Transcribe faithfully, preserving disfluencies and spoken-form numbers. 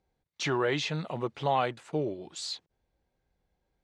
Duration of applied force.